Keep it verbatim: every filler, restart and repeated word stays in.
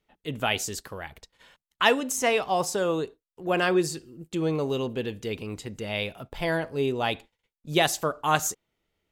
advice is correct. I would say also, when I was doing a little bit of digging today, apparently, like, yes, for us,